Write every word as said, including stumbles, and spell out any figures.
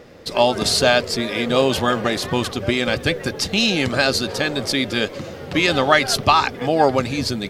All the sets, he, he knows where everybody's supposed to be, and I think the team has a tendency to be in the right spot more when he's in the